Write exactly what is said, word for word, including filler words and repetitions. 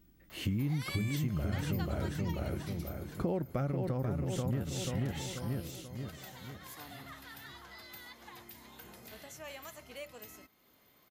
Hien Quincy Mouse, Cor Baron Dorrance, yes, yes, yes, yes. 私は山崎玲子です。